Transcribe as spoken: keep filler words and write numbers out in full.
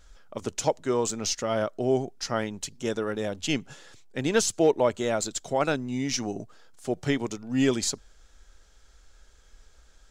of the top girls in Australia all train together at our gym. And in a sport like ours, it's quite unusual for people to really support